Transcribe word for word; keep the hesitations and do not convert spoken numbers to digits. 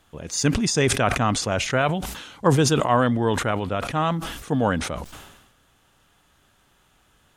at simplysafe.com slash travel or visit r m world travel dot com for more info.